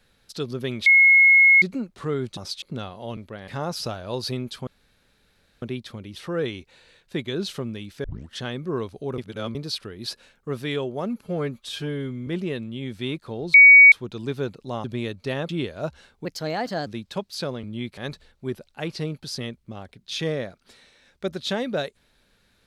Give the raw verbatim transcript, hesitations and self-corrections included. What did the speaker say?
Still living didn't prove to on brand car sales in twenty twenty-three. Figures from the Federal Chamber of Automotive Industries reveal one point two million new vehicles were delivered last year, damp year, with Toyota the top-selling new car with eighteen percent market share. But the Chamber